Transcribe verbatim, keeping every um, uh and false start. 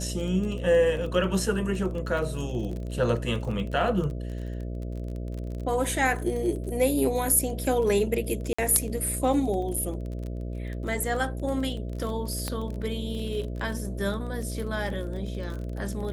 Sim, é, agora você lembra de algum caso que ela tenha comentado? Poxa, nenhum assim que eu lembre que tenha sido famoso. Mas ela comentou sobre as damas de laranja, as mulheres